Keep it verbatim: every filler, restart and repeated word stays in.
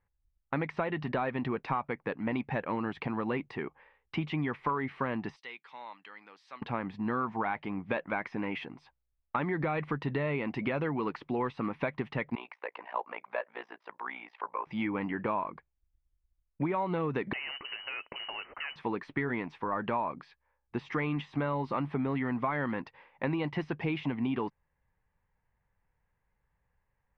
I'm excited to dive into a topic that many pet owners can relate to, teaching your furry friend to stay calm during those sometimes nerve-wracking vet vaccinations. I'm your guide for today, and together we'll explore some effective techniques that can help make vet visits a breeze for both you and your dog. We all know that full experience for our dogs. The strange smells, unfamiliar environment, and the anticipation of needles